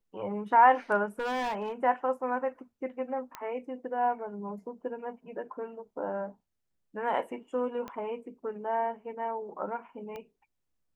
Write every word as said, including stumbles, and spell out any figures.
يعني مش عارفة، بس انا يعني انت عارفة اصلا انا تعبت كتير جدا في حياتي وكده، من وصلت اللي انا فيه ده كله، ف ان انا اسيب شغلي وحياتي كلها هنا واروح هناك،